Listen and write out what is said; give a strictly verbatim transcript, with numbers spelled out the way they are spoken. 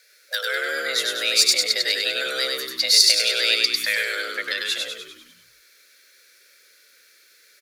The hormone is released into the hemolymph to stimulate pheromone production.